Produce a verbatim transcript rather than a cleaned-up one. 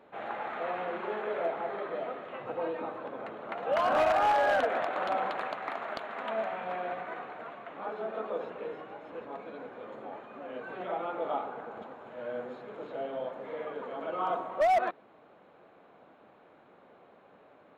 試合を受け入れるように頑張ります。